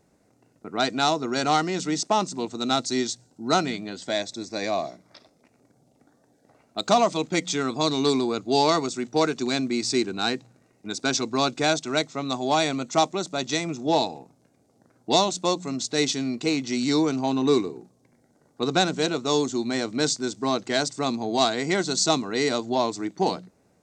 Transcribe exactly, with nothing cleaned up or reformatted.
But right now, the Red Army is responsible for the Nazis running as fast as they are. A colorful picture of Honolulu at war was reported to N B C tonight in a special broadcast direct from the Hawaiian metropolis by James Wall. Wall spoke from station K G U in Honolulu. For the benefit of those who may have missed this broadcast from Hawaii, here's a summary of Wall's report.